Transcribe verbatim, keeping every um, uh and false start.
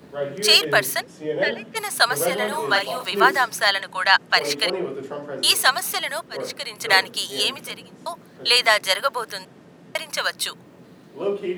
Chairperson తలెత్తిన సమస్యలను మరియు వివాదాంశాలను కూడా పరిష్కరి ఈ సమస్యలను పరిష్కరించడానికి ఏమి జరిగిందో లేదా జరగబోతుందో వివరించవచ్చు.